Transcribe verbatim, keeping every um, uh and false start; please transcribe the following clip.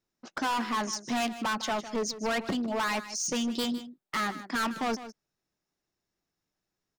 Kafka has spent much of his working life singing and composing